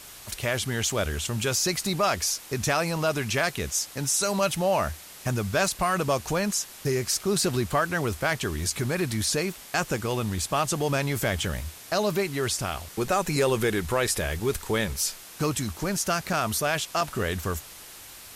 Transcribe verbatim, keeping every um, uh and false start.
Cashmere sweaters from just sixty bucks, Italian leather jackets, and so much more. And the best part about Quince, they exclusively partner with factories committed to safe, ethical, and responsible manufacturing. Elevate your style without the elevated price tag with Quince. Go to quince.com slash upgrade for